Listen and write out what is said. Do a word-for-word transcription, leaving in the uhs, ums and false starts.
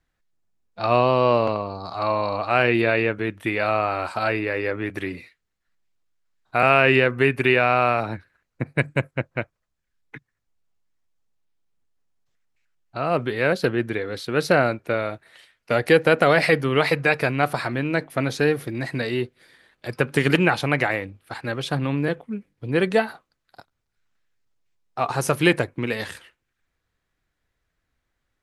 اه اه اي يا يا بدري، اه اي يا يا بدري. اه يا بدري اه. اه ب- يا باشا بدري، يا باشا باشا انت. انت كده تلاتة واحد، والواحد ده كان نفحة منك، فانا شايف ان احنا ايه. انت بتغلبني عشان انا جعان، فاحنا يا باشا هنقوم ناكل ونرجع. اه هسفلتك من الاخر.